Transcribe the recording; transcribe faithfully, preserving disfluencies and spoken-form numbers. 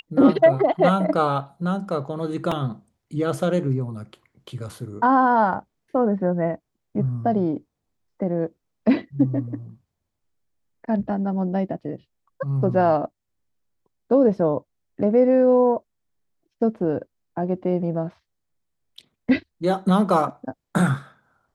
なんか、なんか、なんかこの時間癒されるような気、気がする。ああ、そうですよね。ゆったうん、りしてるうん、簡単な問題たちです。ちうょっとじん。ゃあ、どうでしょう。レベルを一つ上げてみます。いや、なんか、